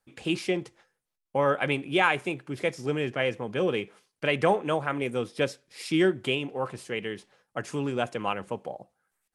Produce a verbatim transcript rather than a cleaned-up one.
patient, or, I mean, yeah, I think Busquets is limited by his mobility, but I don't know how many of those just sheer game orchestrators are truly left in modern football.